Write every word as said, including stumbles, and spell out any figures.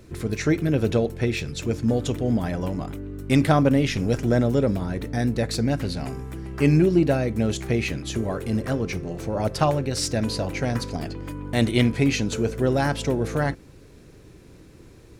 for the treatment of adult patients with multiple myeloma, in combination with lenalidomide and dexamethasone, in newly diagnosed patients who are ineligible for autologous stem cell transplant, and in patients with relapsed or refractory